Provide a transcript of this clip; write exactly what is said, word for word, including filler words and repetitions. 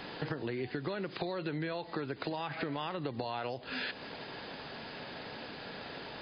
differently. If you're going to pour the milk or the colostrum out of the bottle,